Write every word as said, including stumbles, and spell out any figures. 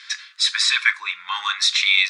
specifically Mullins cheese.